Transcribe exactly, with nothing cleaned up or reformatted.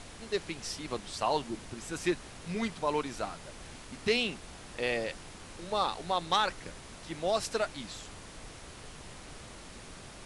defensiva do Salzburg precisa ser muito valorizada. E tem é, uma, uma marca que mostra isso.